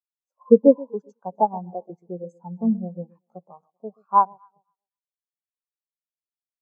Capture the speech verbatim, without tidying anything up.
Хөдөө хөвч гадаа гандаад ирэхээрээ самдан хүүгийн хатгад орохгүй хаа.